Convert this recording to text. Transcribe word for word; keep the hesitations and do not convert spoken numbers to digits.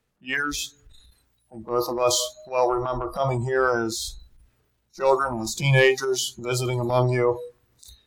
years. I think both of us well remember coming here as children, as teenagers, visiting among you.